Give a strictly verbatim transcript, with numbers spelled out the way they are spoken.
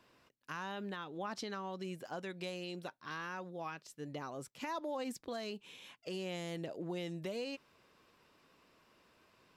I'm not watching all these other games. I watch the Dallas Cowboys play. And when they